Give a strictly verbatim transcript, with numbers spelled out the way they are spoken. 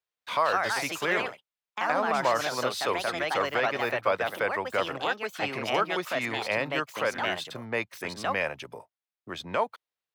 Hard, Hard to see, see clearly. clearly. Allen Marshall and Associates are regulated by the federal government and can work with you and your creditors to make things manageable. There is no